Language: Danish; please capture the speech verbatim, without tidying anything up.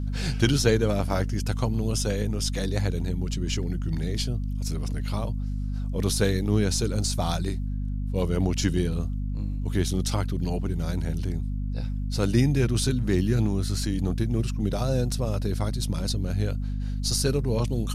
Det du sagde, det var faktisk, der kom nogen og sagde, nu skal jeg have den her motivation i gymnasiet, altså det var sådan et krav, og du sagde, nu er jeg selv ansvarlig for at være motiveret. Mm. Okay, så nu trak du den over på din egen halvdel. Ja. Så alene det, at du selv vælger nu, og så siger, nu, det, nu er det sgu mit eget ansvar, det er faktisk mig, som er her, så sætter du også nogle